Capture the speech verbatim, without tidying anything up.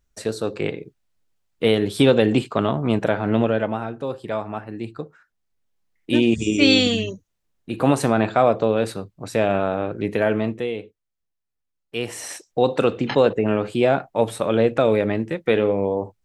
gracioso que el giro del disco, ¿no? Mientras el número era más alto, girabas más el disco. Y, Sí, y cómo se manejaba todo eso. O sea, literalmente es otro tipo de tecnología obsoleta, obviamente, pero